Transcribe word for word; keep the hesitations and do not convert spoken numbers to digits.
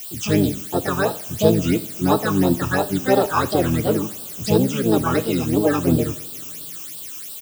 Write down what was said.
ಸ್ವತಃ ಜಂಜೀರ್, ಮಾತಮ್ನಂತಹ ಇತರ ಆಚರಣೆಗಳು ಜಂಜೀರ್ನ ಬಳಕೆಯನ್ನು ಒಳಗೊಂಡಿರುತ್ತವೆ.